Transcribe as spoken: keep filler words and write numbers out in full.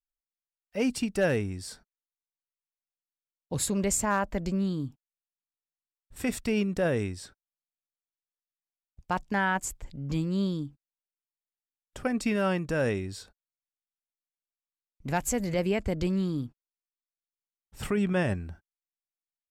Eighty days. Osmdesát dní. Fifteen days. Patnáct dní. Twenty-nine days. Dvacet devět dní. Three men.